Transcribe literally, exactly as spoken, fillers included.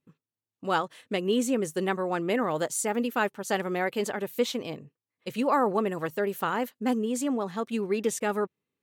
Well, magnesium is the number one mineral that seventy-five percent of Americans are deficient in. If you are a woman over thirty-five, magnesium will help you rediscover